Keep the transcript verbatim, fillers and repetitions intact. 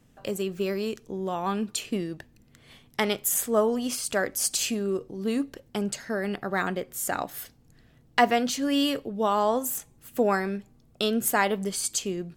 is a very long tube, and it slowly starts to loop and turn around itself. Eventually, walls form inside of this tube,